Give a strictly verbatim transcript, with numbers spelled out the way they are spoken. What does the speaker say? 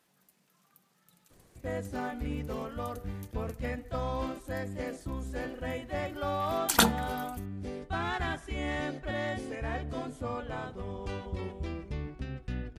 Tristeza ni dolor, porque entonces Jesús, el Rey de Gloria, para siempre será el Consolador.